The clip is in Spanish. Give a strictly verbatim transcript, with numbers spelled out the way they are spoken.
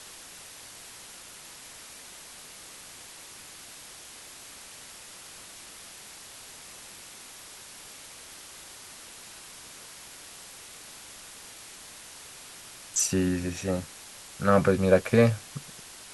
Sí, sí, sí. No, pues mira que